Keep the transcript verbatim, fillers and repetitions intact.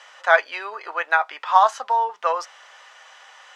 Without you, it would not be possible. Those